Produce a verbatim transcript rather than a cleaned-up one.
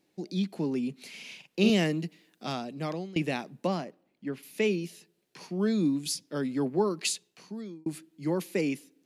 equally. And uh, not only that, but your faith proves, or your works prove your faith